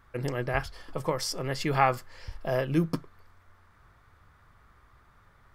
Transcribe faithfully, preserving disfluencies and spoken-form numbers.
anything like that, of course, unless you have uh, loop